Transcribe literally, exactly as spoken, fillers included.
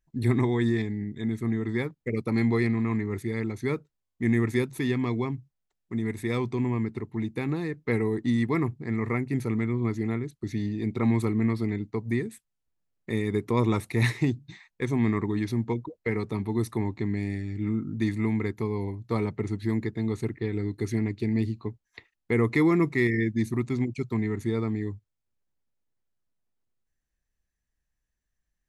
Yo no voy en, en esa universidad, pero también voy en una universidad de la ciudad. Mi universidad se llama U A M, Universidad Autónoma Metropolitana, eh, pero, y bueno, en los rankings al menos nacionales, pues sí entramos al menos en el top diez eh, de todas las que hay. Eso me enorgullece un poco, pero tampoco es como que me l- dislumbre todo, toda la percepción que tengo acerca de la educación aquí en México. Pero qué bueno que disfrutes mucho tu universidad, amigo.